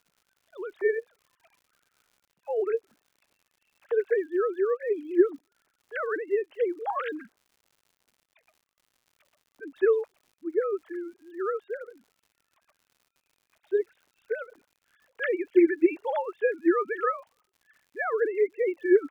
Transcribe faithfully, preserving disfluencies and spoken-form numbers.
Let's hit it. Hold it. It's going to say zero zero eight. Now we're going to hit K one until we go to zero seven six seven. Now you can see the default says zero zero. Now we're going to hit K two.